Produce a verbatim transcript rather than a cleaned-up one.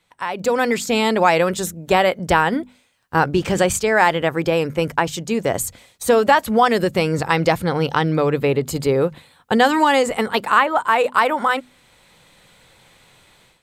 I don't understand why I don't just get it done uh, because I stare at it every day and think I should do this. So that's one of the things I'm definitely unmotivated to do. Another one is, and like I, I, I don't mind